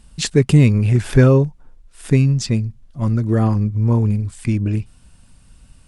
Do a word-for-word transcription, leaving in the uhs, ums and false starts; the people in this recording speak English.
reached the king, he fell fainting on the ground, moaning feebly.